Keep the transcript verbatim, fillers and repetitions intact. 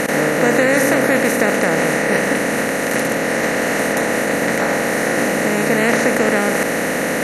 But there is some creepy stuff down here. And you can actually go down